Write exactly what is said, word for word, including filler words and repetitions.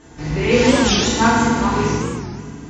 Беременна в шестнадцать могу